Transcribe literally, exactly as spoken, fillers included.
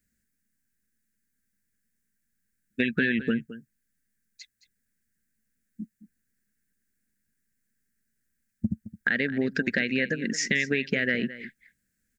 बिल्कुल बिल्कुल। अरे वो तो दिखाई दिया था, इससे मेरे को एक याद आई।